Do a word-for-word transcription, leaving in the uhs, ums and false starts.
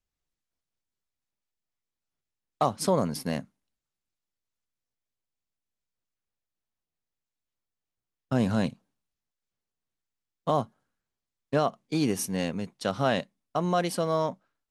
あ、そうなんですね。はいはい。あ、いや、いいですね。めっちゃ、はい。あんまりその、